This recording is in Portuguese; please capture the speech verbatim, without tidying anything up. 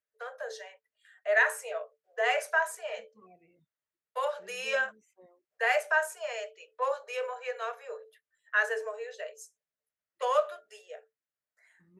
tanta gente. Era assim, ó, dez pacientes por dia, dez pacientes por dia, morria nove e oito. Às vezes morria os dez. Todo dia.